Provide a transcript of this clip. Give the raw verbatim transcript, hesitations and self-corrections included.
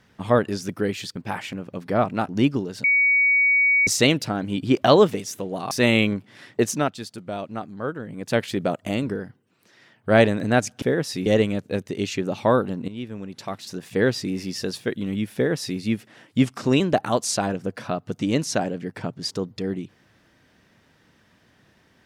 heart is the gracious compassion of, of God, not legalism. At the same time, he, he elevates the law, saying it's not just about not murdering, it's actually about anger, right? And and that's Pharisee getting at, at the issue of the heart. And, and even when he talks to the Pharisees, he says, you know, you Pharisees, you've you've cleaned the outside of the cup, but the inside of your cup is still dirty.